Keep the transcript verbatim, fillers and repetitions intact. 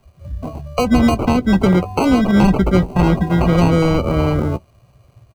Op het moment gaat natuurlijk alle informatie terugkrijgen die ze wel uh,